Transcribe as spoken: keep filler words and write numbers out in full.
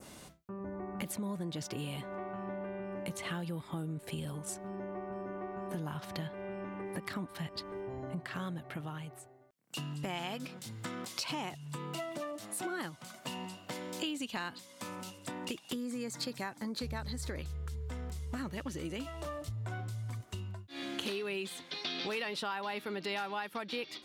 It's more than just air. It's how your home feels. The laughter, the comfort and calm it provides. Bag, tap, smile. EasyCart. The easiest checkout in checkout history. Wow, that was easy. Kiwis. We don't shy away from a D I Y project.